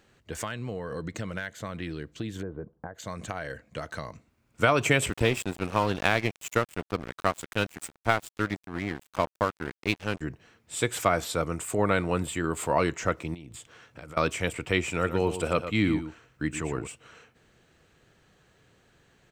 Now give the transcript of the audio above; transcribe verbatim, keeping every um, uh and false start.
To find more or become an Axon dealer, please visit axon tire dot com. Valley Transportation has been hauling ag and construction equipment across the country for the past thirty-three years. Call Parker at eight hundred, six five seven, four nine one zero for all your trucking needs. At Valley Transportation, our goal is to help you reach yours.